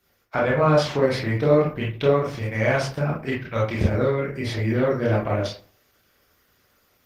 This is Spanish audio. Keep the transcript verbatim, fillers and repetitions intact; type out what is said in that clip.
Además fue escritor, pintor, cineasta, hipnotizador y seguidor de la parapsicología.